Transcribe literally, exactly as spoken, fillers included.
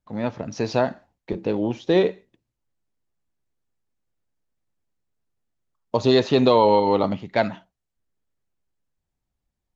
Comida francesa que te guste o sigue siendo la mexicana.